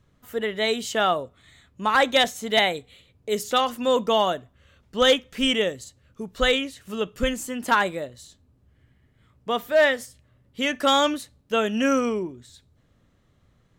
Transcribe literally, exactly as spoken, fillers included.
For today's show, my guest today is sophomore guard Blake Peters, who plays for the Princeton Tigers. But first, here comes the news.